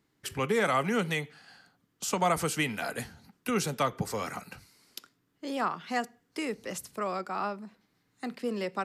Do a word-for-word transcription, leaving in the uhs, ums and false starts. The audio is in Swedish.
exploderar av njutning så bara försvinner det. Tusen tack på förhand. Ja, helt typiskt fråga av en kvinnlig